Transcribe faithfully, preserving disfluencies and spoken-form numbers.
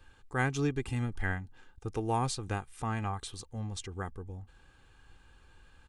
gradually it became apparent that the loss of that fine ox was almost irreparable.